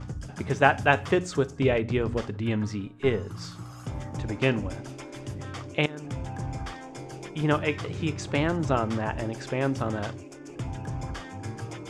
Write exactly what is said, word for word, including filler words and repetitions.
because that, that fits with the idea of what the D M Z is to begin with. And, you know, it, he expands on that and expands on that